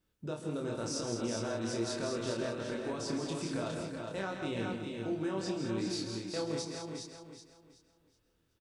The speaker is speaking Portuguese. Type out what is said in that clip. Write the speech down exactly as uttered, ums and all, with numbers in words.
da fundamentação e análise à escala de alerta precoce modificada, E A P M, ou M E L S em inglês, é uma